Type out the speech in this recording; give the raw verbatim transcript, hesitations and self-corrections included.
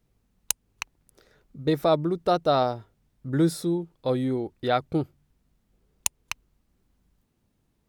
Befa blutata blusu oyu yaku.